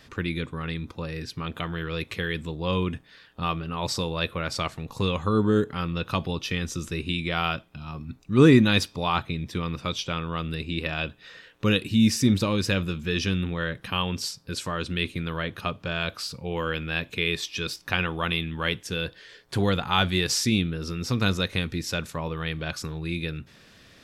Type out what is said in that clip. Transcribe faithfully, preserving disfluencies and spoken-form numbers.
pretty good running plays. Montgomery really carried the load, um, and also like what I saw from Khalil Herbert on the couple of chances that he got. Um, really nice blocking too on the touchdown run that he had. But it, he seems to always have the vision where it counts as far as making the right cutbacks, or in that case, just kind of running right to, to where the obvious seam is. And sometimes that can't be said for all the running backs in the league. And